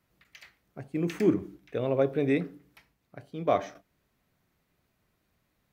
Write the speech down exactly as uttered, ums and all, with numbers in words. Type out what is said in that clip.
aqui no furo. Então ela vai prender aqui embaixo.